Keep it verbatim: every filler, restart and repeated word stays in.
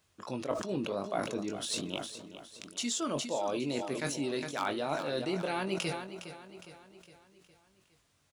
il contrappunto da parte di Rossini. Ci sono poi nei Peccati di Vecchiaia eh, dei brani che